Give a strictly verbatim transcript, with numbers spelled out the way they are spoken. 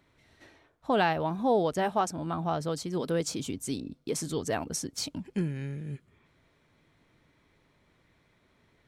后来往后我在画什么漫画的时候，其实我都会期许自己也是做这样的事情。嗯，